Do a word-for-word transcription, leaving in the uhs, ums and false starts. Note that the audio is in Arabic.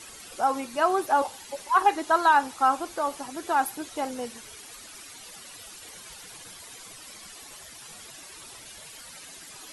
او يتجوز، او واحد بيطلع خطيبته او صاحبته على السوشيال ميديا.